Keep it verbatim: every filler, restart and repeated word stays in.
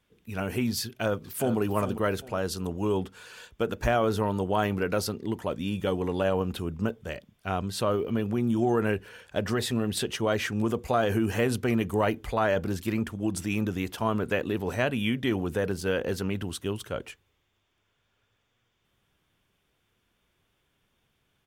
You know, he's uh, formerly one of the greatest players in the world, but the powers are on the wane, but it doesn't look like the ego will allow him to admit that. Um, so, I mean, when you're in a, a dressing room situation with a player who has been a great player but is getting towards the end of their time at that level, how do you deal with that as a as a mental skills coach?